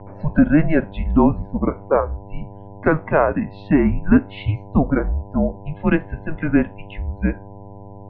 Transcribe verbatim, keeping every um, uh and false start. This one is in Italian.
su terreni argillosi sovrastanti, calcare, shale, scisto o granito, in foreste sempreverdi chiuse.